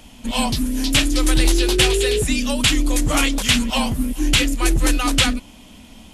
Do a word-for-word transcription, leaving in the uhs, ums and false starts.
Off. That's revelation, they'll send Z O, you can write you off. Yes, my friend, I'll grab